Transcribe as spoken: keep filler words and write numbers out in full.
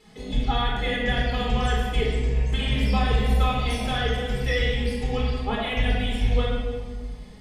Attend that commerce kit. Please buy this song entitled Stay in School on N L P School.